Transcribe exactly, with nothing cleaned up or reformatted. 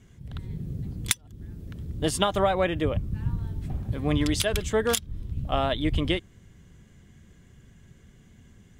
This is not the right way to do it. When you reset the trigger, uh, you can get